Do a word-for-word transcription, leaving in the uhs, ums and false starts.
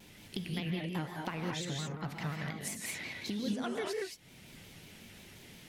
ignited a firestorm of confidence. He was understood.